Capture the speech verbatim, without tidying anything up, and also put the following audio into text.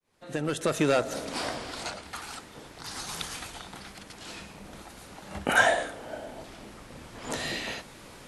de nuestra ciudad.